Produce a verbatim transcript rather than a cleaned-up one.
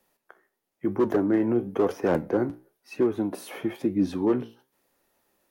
Yewwi-d amaynut ddurt iɛeddan s yiwet n tesfift i yezwel.